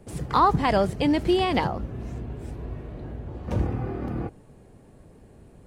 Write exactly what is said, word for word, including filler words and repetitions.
All pedals in the piano.